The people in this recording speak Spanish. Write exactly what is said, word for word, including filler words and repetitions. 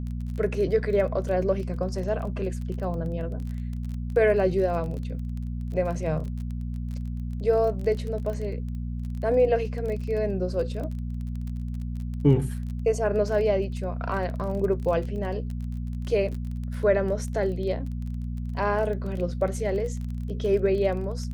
porque yo quería otra vez lógica con César, aunque le explicaba una mierda, pero él ayudaba mucho, demasiado. Yo, de hecho, no pasé, a mí lógica me quedó en dos punto ocho. Uf. César nos había dicho a, a un grupo al final que fuéramos tal día a recoger los parciales y que ahí veíamos